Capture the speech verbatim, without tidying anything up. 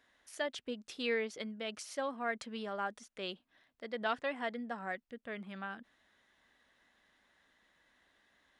Such big tears and begged so hard to be allowed to stay that the doctor hadn't the heart to turn him out.